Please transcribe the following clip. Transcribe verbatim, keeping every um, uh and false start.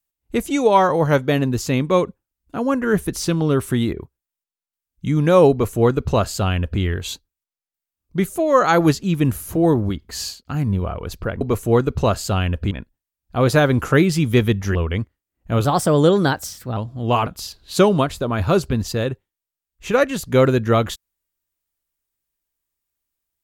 If you are or have been in the same boat, I wonder if it's similar for you. You know before the plus sign appears. Before I was even four weeks, I knew I was pregnant. Before the plus sign appeared, I was having crazy vivid dreaming. I was also a little nuts. Well, a lot nuts. So much that my husband said, should I just go to the drugstore?